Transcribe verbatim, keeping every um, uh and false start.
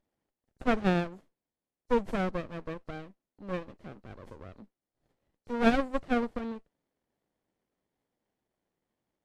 somehow did celebrate my birthday more than a tenth out of eleven. Love the California